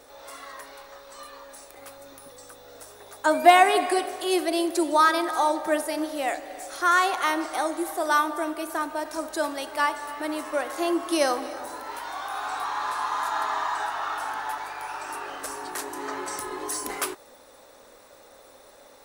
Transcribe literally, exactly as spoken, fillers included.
A very good evening to one and all present here. Hi, I'm L D Salam from Kaisampa Thokchom Laikai, Manipur. Thank you.